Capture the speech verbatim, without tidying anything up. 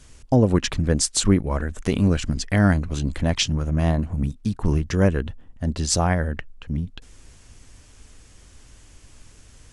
all of which convinced Sweetwater that the Englishman's errand was in connection with a man whom he equally dreaded and desired to meet.